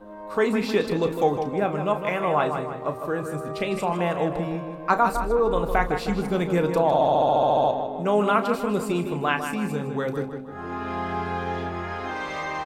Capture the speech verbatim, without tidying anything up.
Crazy shit to look forward to. We have enough analyzing of, for instance, the Chainsaw Man O P. I got spoiled on the fact that she was gonna get a doll. No, not just from the scene from last season where the